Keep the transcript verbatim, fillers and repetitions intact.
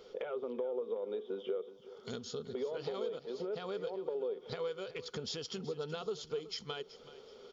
thousand dollars on this is just absolutely beyond however, belief, isn't it? However, beyond belief. However, it's consistent with another speech made